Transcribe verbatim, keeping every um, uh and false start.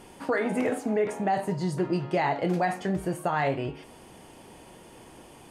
Craziest mixed messages that we get in Western society.